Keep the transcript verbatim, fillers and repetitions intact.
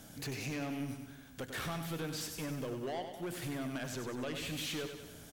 to him, the confidence in the walk with him as a relationship